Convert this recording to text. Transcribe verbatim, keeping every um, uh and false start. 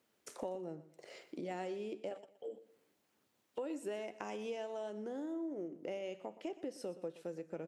escola. E aí ela, pois é, aí ela não, é, qualquer pessoa pode fazer